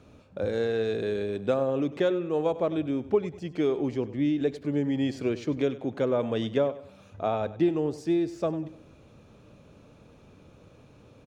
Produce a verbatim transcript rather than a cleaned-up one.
Euh, dans lequel on va parler de politique aujourd'hui. L'ex-premier ministre Choguel Kokala Maïga a dénoncé samedi